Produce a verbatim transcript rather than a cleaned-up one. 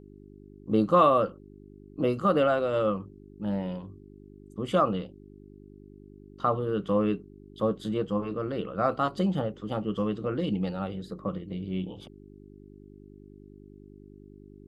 每个每个的那个嗯图像的，它会作为作直接作为一个类了，然后它正常的图像就作为这个类里面的那些思考的那些影响。